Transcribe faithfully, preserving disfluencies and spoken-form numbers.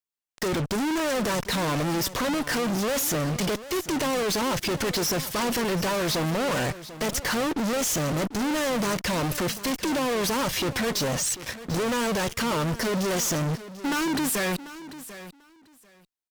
Go to Blue Nile dot com and use promo code LISTEN to get fifty dollars off your purchase of five hundred dollars or more. That's code LISTEN at Blue Nile dot com for fifty dollars off your purchase. Blue Nile dot com, code LISTEN. Mom deserves.